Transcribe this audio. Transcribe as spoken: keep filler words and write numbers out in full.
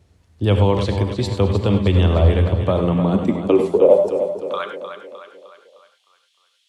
Llavors aquest pistó pot empènyer l'aire cap al pneumàtic pel forat.